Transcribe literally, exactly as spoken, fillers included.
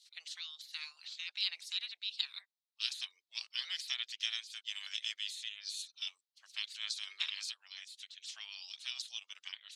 control, so happy and excited to be here. Awesome. Well, I'm excited to get into, you know, the A B Cs of perfectionism as it relates to control. Tell us a little bit about your